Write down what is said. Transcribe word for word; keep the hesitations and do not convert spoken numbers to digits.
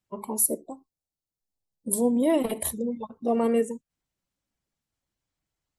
Donc, on ne sait pas. Vaut mieux être dans, dans ma maison.